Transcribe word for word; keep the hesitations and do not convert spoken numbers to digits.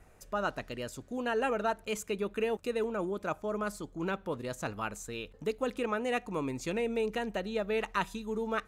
Espada atacaría a Sukuna. La verdad es que yo creo que de una u otra forma Sukuna podría salvarse. De cualquier manera, como mencioné, me encantaría ver a Higuruma